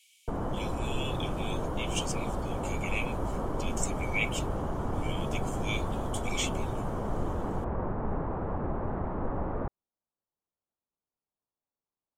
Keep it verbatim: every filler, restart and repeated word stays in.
Il y a une, une chose à donc Galen de Trebarek découvre tout l'archipel.